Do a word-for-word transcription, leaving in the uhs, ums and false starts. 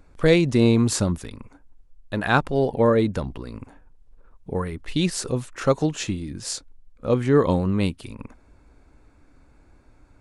Pray dame something, an apple or a dumpling, or a piece of truckle cheese of your own making.